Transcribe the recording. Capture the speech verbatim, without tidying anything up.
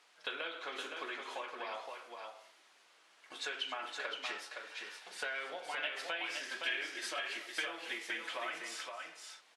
The locals are pulling quite well. Quite well. A certain amount of coaches. coaches. So what my so next phase is to do is actually build these inclines.